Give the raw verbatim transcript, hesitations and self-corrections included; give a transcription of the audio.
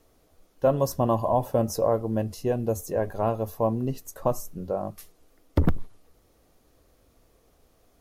Dann muss man auch aufhören zu argumentieren, dass die Agrarreform nichts kosten darf.